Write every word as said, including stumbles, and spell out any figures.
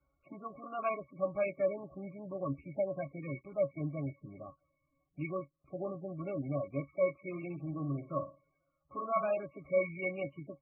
신종 코로나 바이러스 전파에 따른 공중보건 비상 사태를 또다시 연장했습니다. 미국 보건의정부는 이날 웹사이트에 올린 공고문에서 코로나 바이러스 대유행의 지속